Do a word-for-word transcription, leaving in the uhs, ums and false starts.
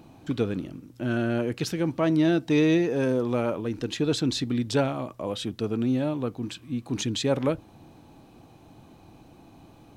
ciutadania. Eh, aquesta campanya té eh, la, la intenció de sensibilitzar a la ciutadania la, i conscienciar-la